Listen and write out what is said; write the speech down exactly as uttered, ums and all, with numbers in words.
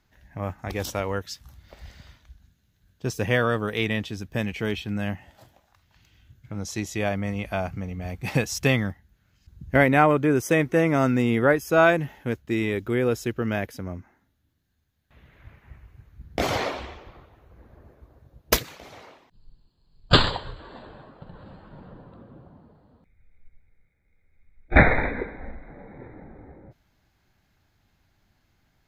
Well, I guess that works. Just a hair over eight inches of penetration there from the C C I Mini uh, Mini Mag Stinger. All right, now we'll do the same thing on the right side with the Aguila Super Maximum.